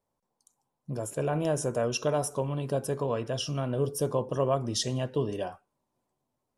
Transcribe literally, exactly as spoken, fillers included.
Gaztelaniaz eta euskaraz komunikatzeko gaitasuna neurtzeko probak diseinatu dira.